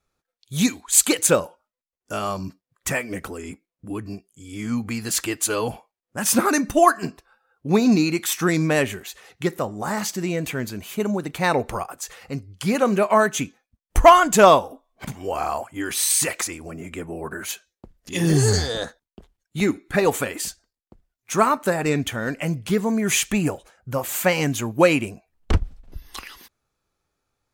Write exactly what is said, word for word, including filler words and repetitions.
You, Schizo! Um, technically, wouldn't you be the schizo? That's not important. We need extreme measures. Get the last of the interns and hit them with the cattle prods. And get them to Archie. Pronto! Wow, you're sexy when you give orders. You, Paleface. Drop that intern and give them your spiel. The fans are waiting.